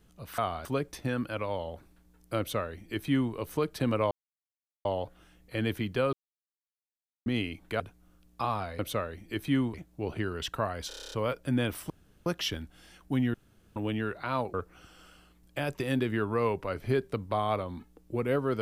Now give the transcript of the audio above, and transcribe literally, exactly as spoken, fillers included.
afflict him at all, I'm sorry, if you afflict him at all, and if he does me, God, I, I'm sorry, if you will hear his cries. So, that, and then affliction, when you're, when you're out or at the end of your rope, I've hit the bottom, whatever the